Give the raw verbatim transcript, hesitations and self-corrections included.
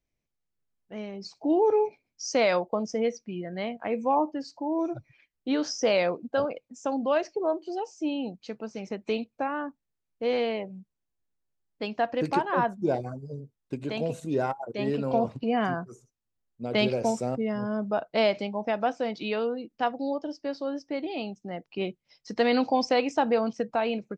é, escuro, céu, quando você respira, né? Aí volta escuro e o céu. Então, são dois quilômetros assim. Tipo assim, você tem que estar tem que estar Tem que preparado. confiar, né? Tem que Tem que, confiar tem ali que no, confiar. na Tem que direção. confiar. ba- É, tem que confiar bastante. E eu tava com outras pessoas experientes, né? Porque você também não consegue saber onde você tá indo,